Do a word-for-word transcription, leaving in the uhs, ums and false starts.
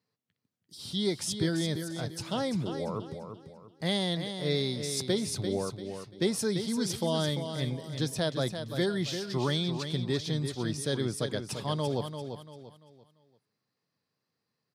he experienced a time warp and a space warp. Basically, he was flying and just had like very strange conditions where he said it was like a tunnel of